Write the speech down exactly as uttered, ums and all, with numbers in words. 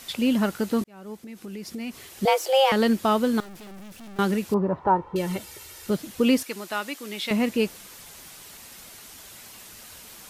अश्लील हरकतों के आरोप में पुलिस ने लेस्ली एलन पावल नाम के अमेरिकी नागरिक को गिरफ्तार किया है। तो पुलिस के मुताबिक उन्हें शहर के